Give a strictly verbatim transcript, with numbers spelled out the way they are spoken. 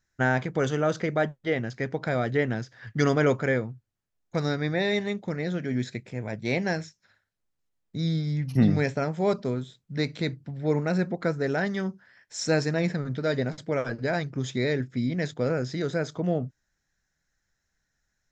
Nada, que por esos lados que hay ballenas, que hay época de ballenas. Yo no me lo creo. Cuando a mí me vienen con eso, yo, yo es que, ¿qué ballenas? Y, y Hmm. muestran fotos de que por unas épocas del año se hacen avistamientos de ballenas por allá, inclusive delfines, cosas así. O sea, es como,